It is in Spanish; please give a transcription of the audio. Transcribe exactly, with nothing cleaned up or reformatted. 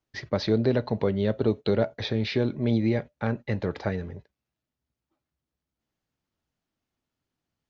participación de la compañía productora Essential Media and Entertainment.